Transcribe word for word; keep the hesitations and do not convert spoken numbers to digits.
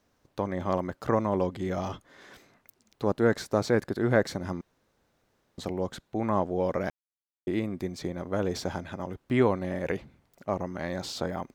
Toni Halme kronologiaa. tuhatyhdeksänsataaseitsemänkymmentäyhdeksän hän luokse Punavuoreen. Intin siinä välissä hän, hän oli pioneeri armeijassa ja